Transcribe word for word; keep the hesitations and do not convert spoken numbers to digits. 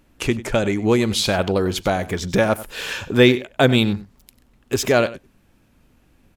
Kid Cudi. William Sadler is back as Death. They, I mean, it's got a